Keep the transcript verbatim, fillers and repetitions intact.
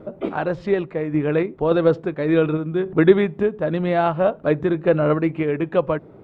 அரசியல் கைதிகளை போதை வஸ்து கைதிகளிலிருந்து விடுவித்து தனிமையாக வைத்திருக்க நடவடிக்கை எடுக்கப்பட்டு